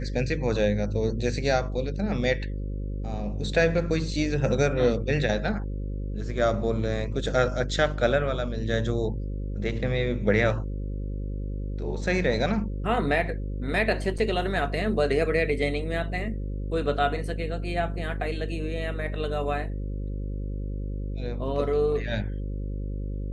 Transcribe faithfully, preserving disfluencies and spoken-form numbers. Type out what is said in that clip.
Expensive हो जाएगा। तो जैसे कि आप बोले थे ना मेट, उस टाइप का कोई चीज अगर हम्म। मिल जाए ना, जैसे कि आप बोल रहे हैं कुछ अ- अच्छा कलर वाला मिल जाए जो देखने में भी बढ़िया हो, तो सही रहेगा ना। हाँ, मैट मैट अच्छे अच्छे कलर में आते हैं, बढ़िया बढ़िया डिजाइनिंग में आते हैं। कोई बता भी नहीं सकेगा कि ये आपके यहाँ टाइल लगी हुई है या मैट लगा हुआ है। अरे वो तो और बहुत बढ़िया है।